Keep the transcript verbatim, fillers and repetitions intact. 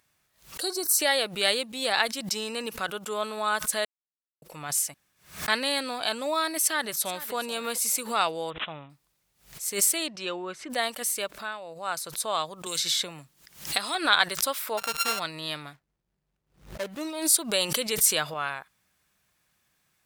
Kegyetia yɛ beaeɛ bi a agye din na nipa dodoɔ no ata Kumase. Kane no ɛno ara ne sɛ adetɔnfoɔ nneɛma sisi hɔ a wɔretɔn. Seesei deɛ wɔasi dan kɛseɛ paa wɔ hɔ a sotɔɔ ahodoɔ hyehyɛ mu. Ɛhɔ na adetɔfoɔ kɔkɔ wɔn nneɛma. Adum nso bɛn kegyetia hɔ a.